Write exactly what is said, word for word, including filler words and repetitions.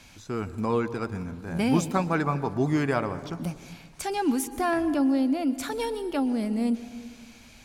을 넣을 때가 됐는데 네. 무스탕 관리 방법 목요일에 알아봤죠? 네. 천연 무스탕 경우에는 천연인 경우에는